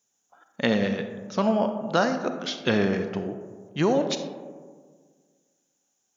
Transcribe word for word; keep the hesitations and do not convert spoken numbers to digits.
えー、その大学、えーと、幼稚